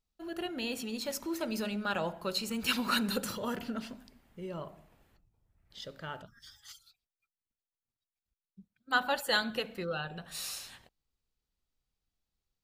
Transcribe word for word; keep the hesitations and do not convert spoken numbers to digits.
Dopo tre mesi mi dice scusa, mi sono in Marocco, ci sentiamo quando torno. Io, scioccata. Ma forse anche più, guarda.